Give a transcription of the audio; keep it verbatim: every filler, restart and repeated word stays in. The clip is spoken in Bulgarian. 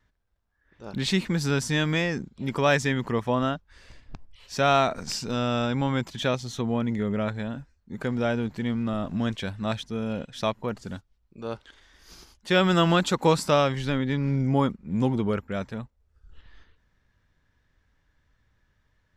Да. Решихме се да снимаме, Николай взе микрофона. Сега а, имаме три часа свободни география. Викаме дай да отидем на Мънча, нашата щаб-квартира. Да. Отиваме на Мънча, Коста, виждам един мой много добър приятел.